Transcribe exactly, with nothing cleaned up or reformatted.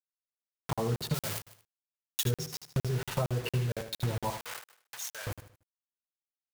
I'll return, just as if father came back to the hall and said,